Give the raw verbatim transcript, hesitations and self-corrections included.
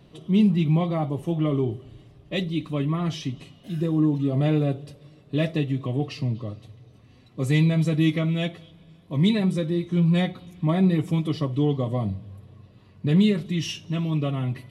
mindig magába foglaló egyik vagy másik ideológia mellett letegyük a voksunkat. Az én nemzedékemnek, a mi nemzedékünknek ma ennél fontosabb dolga van. De miért is ne mondanánk